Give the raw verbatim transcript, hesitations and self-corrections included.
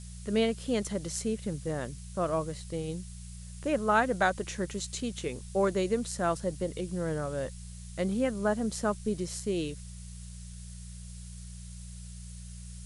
The Manichaeans had deceived him then, thought Augustine. They had lied about the Church's teaching, or they themselves had been ignorant of it, and he had let himself be deceived.